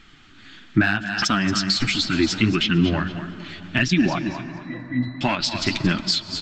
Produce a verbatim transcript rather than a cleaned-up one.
Math, science, social studies, English, and more. As you watch, pause to take notes.